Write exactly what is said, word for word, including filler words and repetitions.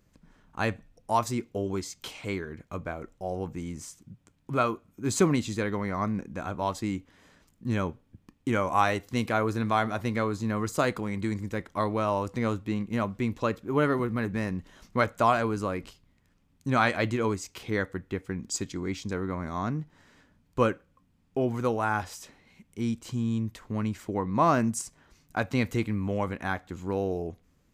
I've obviously always cared about all of these, about, there's so many issues that are going on that I've obviously, you know, you know, I think I was an environment, I think I was, you know, recycling and doing things like are well, I think I was being, you know, being polite, whatever it might have been, where I thought I was like, you know, I, I did always care for different situations that were going on. But over the last eighteen, twenty-four months, I think I've taken more of an active role